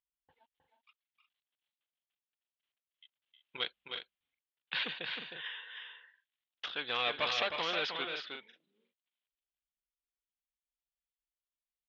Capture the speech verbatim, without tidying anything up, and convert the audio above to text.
Ouais, ouais. Très bien, à part ça quand même, est-ce que est-ce que